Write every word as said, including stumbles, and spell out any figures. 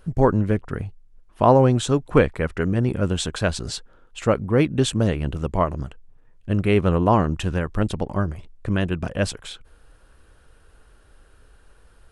important victory, following so quick after many other successes, struck great dismay into the Parliament, and gave an alarm to their principal army, commanded by Essex.